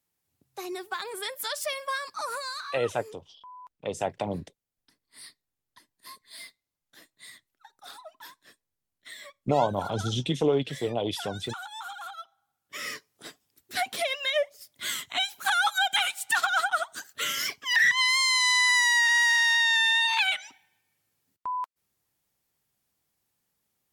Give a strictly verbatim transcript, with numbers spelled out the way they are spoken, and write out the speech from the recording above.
Deine Wangen sind so schön warm. Oh. Exacto, exactamente. No, no, es un schifo lo que fue una visión. Vergiss nicht. Ich brauche dich doch. Nein!